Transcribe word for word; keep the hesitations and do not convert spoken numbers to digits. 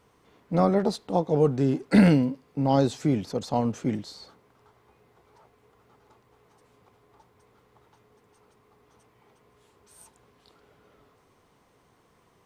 Now, let us talk about the noise fields or sound fields.